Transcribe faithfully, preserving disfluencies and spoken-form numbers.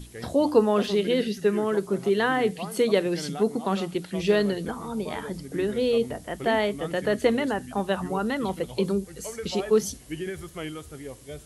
trop comment gérer justement le côté-là. Et puis tu sais, il y avait aussi beaucoup quand j'étais plus jeune, non mais arrête de pleurer, ta ta ta, et ta ta ta, tu sais, même envers moi-même en fait. Et donc j'ai aussi